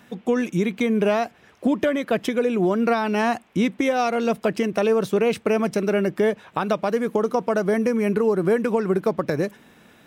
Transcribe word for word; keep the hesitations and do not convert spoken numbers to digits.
க்குள் இருக்கின்ற கூட்டணி கட்சிகளில் ஒன்றான இபிஆர்எல்எஃப் கட்சியின் தலைவர் சுரேஷ் பிரேமச்சந்திரனுக்கு அந்த பதவி கொடுக்கப்பட வேண்டும் என்று ஒரு வேண்டுகோள் விடுக்கப்பட்டது.